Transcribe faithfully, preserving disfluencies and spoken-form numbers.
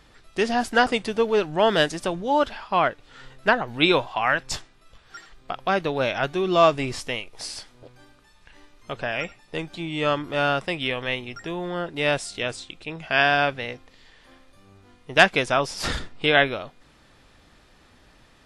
This has nothing to do with romance. It's a wood heart, not a real heart. But by the way, I do love these things. Okay, thank you, um, uh, thank you, man. You do want? Yes, yes, you can have it. In that case, I'll. Here I go.